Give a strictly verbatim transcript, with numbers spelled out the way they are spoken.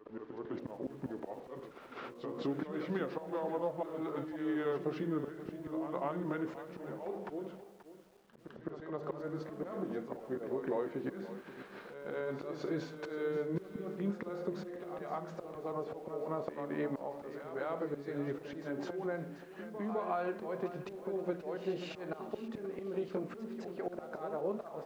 wirklich nach unten gebracht hat. Dazu gleich mehr. Schauen wir aber nochmal die verschiedenen Richtlinien an. Manufacturing Output. Wir sehen, dass gerade das Gewerbe jetzt auch wieder rückläufig ist. Das ist nicht nur Dienstleistungssektor, die Angst haben, besonders vor Corona, sondern eben auch das Gewerbe. Wir sehen die verschiedenen Zonen. Überall deutet die Kurve deutlich nach unten in Richtung fünfzig oder gerade runter.